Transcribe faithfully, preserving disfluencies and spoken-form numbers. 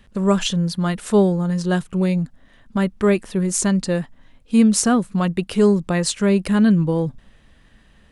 The Russians might fall on his left wing, might break through his center. He himself might be killed by a stray cannonball.